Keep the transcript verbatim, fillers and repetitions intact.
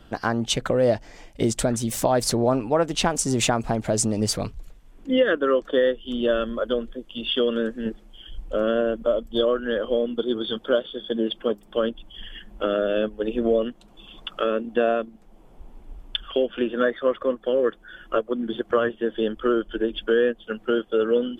and Chicoria is twenty-five to one. What are the chances of Champagne present in this one? Yeah, they're okay. He, um, I don't think he's shown anything uh, out of the ordinary at home, but he was impressive in his point-to-point uh, when he won. And um, hopefully he's a nice horse going forward. I wouldn't be surprised if he improved for the experience and improved for the runs.